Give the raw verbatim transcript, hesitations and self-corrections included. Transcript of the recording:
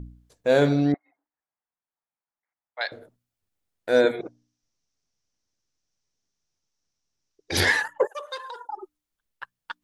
Euh, ouais. Euh,